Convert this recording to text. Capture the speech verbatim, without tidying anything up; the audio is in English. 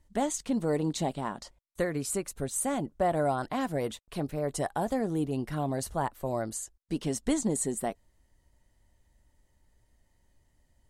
Best converting checkout, thirty-six percent better on average compared to other leading commerce platforms. Because businesses that